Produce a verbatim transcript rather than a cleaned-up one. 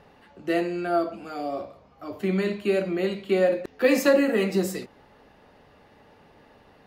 Then female care, mail care, कई सारी ranges है।